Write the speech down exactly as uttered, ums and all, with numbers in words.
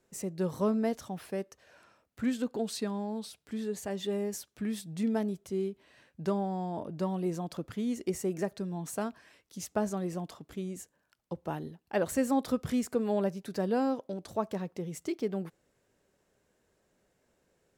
c'est de remettre en fait plus de conscience, plus de sagesse, plus d'humanité dans, dans les entreprises. Et c'est exactement ça qui se passe dans les entreprises Opale. Alors, ces entreprises, comme on l'a dit tout à l'heure, ont trois caractéristiques. Et donc,